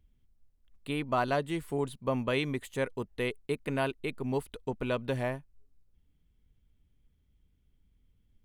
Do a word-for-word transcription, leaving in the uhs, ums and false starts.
ਕੀ Balaji foods Bombay mixture ਉੱਤੇ ਇੱਕ ਨਾਲ ਇੱਕ ਮੁਫਤ ਉਪਲਬਧ ਹੈ?